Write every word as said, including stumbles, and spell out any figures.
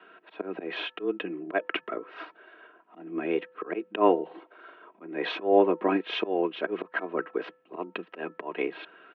So they stood and wept both, and made great dole, when they saw the bright swords overcovered with blood of their bodies.